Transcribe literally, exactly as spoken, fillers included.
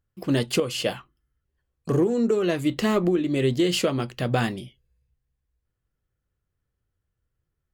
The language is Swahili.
kunachosha. Rundo la vitabu limerejeshwa maktabani.